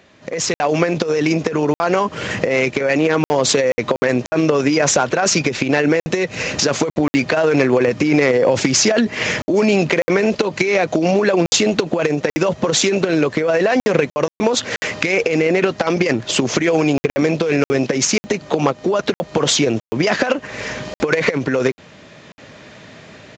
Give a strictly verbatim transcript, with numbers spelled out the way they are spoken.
Es el aumento del interurbano eh, que veníamos eh, comentando días atrás y que finalmente ya fue publicado en el boletín eh, oficial. Un incremento que acumula un ciento cuarenta y dos por ciento en lo que va del año. Recordemos que en enero también sufrió un incremento del noventa y siete coma cuatro por ciento. Viajar, por ejemplo, de